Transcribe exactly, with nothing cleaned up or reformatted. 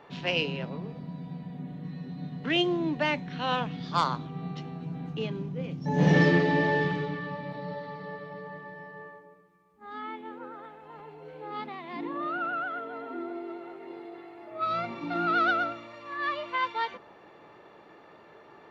fail, bring back her heart in this.